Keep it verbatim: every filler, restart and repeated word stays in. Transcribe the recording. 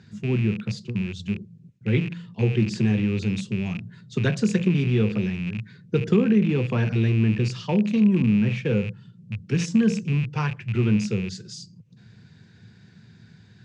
for your customers do, right? Outage scenarios and so on. So that's the second area of alignment. The third area of alignment is how can you measure business impact driven services?